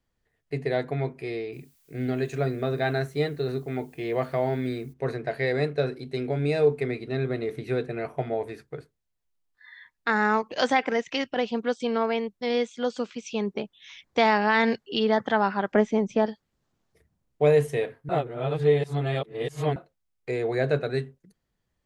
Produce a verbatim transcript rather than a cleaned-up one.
literal como que no le echo las mismas ganas y entonces como que he bajado mi porcentaje de ventas y tengo miedo que me quiten el beneficio de tener home office, pues. Ah, ok. O sea, ¿crees que, por ejemplo, si no vendes lo suficiente, te hagan ir a trabajar presencial? Puede ser. No, pero no sé, eso no es- eso, eh, voy a tratar de